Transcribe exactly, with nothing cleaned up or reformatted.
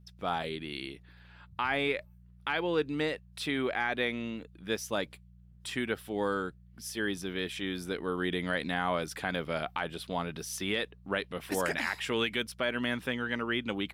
Spidey. I I will admit to adding this like two to four series of issues that we're reading right now as kind of a I just wanted to see it right before an actually good Spider-Man thing we're going to read in a week